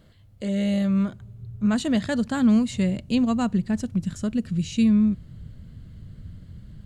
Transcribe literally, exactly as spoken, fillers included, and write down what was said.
מה שמייחד אותנו, שאם רוב האפליקציות מתייחסות לכבישים,